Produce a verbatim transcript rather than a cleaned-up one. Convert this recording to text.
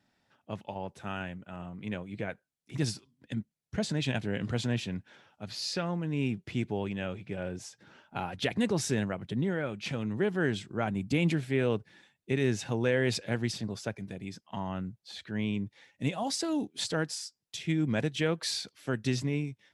of all time. Um, you know, you got, he does impersonation after impersonation of so many people. You know, he goes uh, Jack Nicholson, Robert De Niro, Joan Rivers, Rodney Dangerfield. It is hilarious every single second that he's on screen. And he also starts two meta jokes for Disney